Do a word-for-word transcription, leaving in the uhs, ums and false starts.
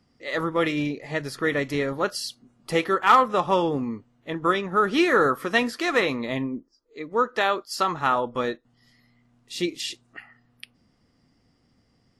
everybody had this great idea of, let's take her out of the home and bring her here for Thanksgiving. And it worked out somehow, but she, she